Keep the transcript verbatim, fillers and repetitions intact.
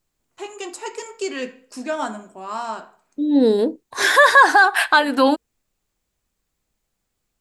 펭귄 퇴근길을 구경하는 거야. 오. 아니, 너무